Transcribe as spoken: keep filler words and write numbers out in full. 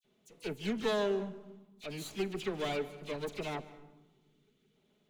if you go and you sleep with your wife, then what's going to happen?